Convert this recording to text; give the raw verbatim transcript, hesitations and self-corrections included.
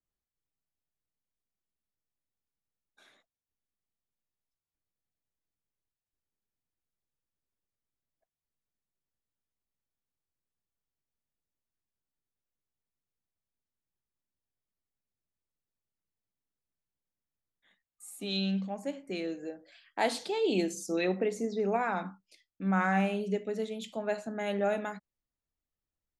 Sim, com certeza. Acho que é isso. Eu preciso ir lá, mas depois a gente conversa melhor e marca